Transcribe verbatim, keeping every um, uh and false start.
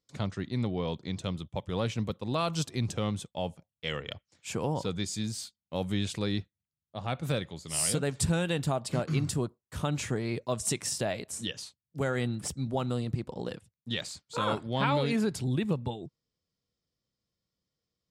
country in the world in terms of population, but the largest in terms of area. Sure. So this is obviously a hypothetical scenario. So they've turned Antarctica into a country of six states. Yes. Wherein one million people live. Yes. So ah, one how million- is it livable?